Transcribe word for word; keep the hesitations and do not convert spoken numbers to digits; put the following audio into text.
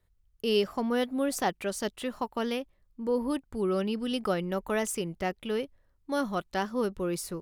এই সময়ত মোৰ ছাত্ৰ ছাত্ৰীসকলে বহুত পুৰণি বুলি গণ্য কৰা চিন্তাক লৈ মই হতাশ হৈ পৰিছোঁ।